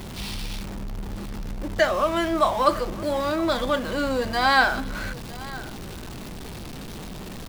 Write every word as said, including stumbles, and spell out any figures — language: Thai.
แต่ว่ามันบอกว่ากับกูไม่เหมือนคนอื่นนะ